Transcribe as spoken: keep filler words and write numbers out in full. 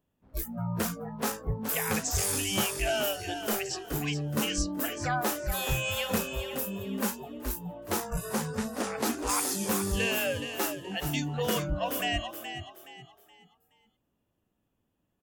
Got a slick up the nice with this record. Hot blood, a new Lord of man.